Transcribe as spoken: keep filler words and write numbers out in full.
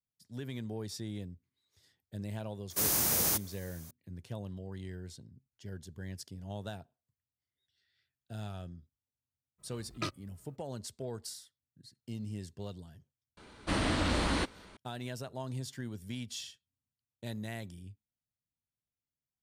living in Boise, and and they had all those great teams there, and, and the Kellen Moore years, and Jared Zabransky, and all that. Um, so it's, you know, football and sports is in his bloodline. Uh, and he has that long history with Veach and Nagy.